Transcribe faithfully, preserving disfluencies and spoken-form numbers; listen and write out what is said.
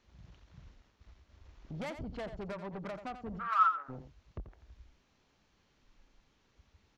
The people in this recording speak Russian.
Я сейчас тебя буду бросаться диваном.